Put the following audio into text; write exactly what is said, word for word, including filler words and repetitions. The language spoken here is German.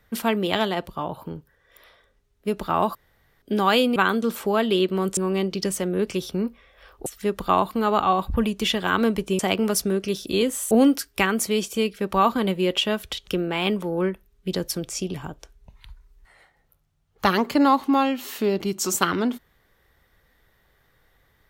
Fall mehrerlei brauchen. Wir brauchen neue Wandel vorleben und Bedingungen, die das ermöglichen. Wir brauchen aber auch politische Rahmenbedingungen, die zeigen, was möglich ist. Und ganz wichtig, wir brauchen eine Wirtschaft, die Gemeinwohl wieder zum Ziel hat. Danke nochmal für die Zusammenfassung.